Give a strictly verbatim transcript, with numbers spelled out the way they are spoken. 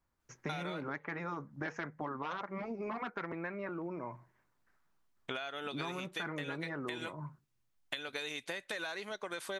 Sí, claro. Lo he querido desempolvar, no, no me terminé ni el uno. Claro, en lo que no dijiste, me terminé en lo que, ni el uno. En lo, en lo que dijiste Stellaris me acordé fue